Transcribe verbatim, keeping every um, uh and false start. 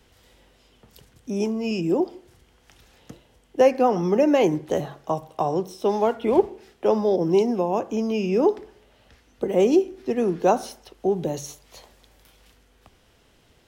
I Nyo. De gamle mente at alt som var gjort, da månen var i Nyo, blei drugast og best.